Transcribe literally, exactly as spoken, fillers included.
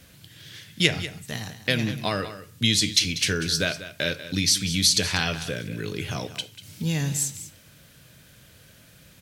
Yeah, that. And, and our music teachers that at least we used to have then really helped. Yes.